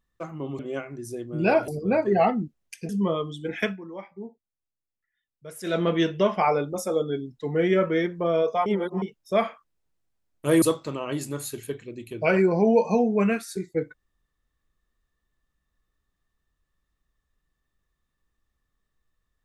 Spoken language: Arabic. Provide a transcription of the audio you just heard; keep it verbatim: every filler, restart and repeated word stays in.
لحمة يعني زي ما لا لا يا عم، اسمه مش بنحبه لوحده، بس لما بيتضاف على مثلا التومية بيبقى طعمه جميل، صح؟ ايوه بالظبط، انا عايز نفس الفكرة دي كده. ايوه، هو هو نفس الفكرة.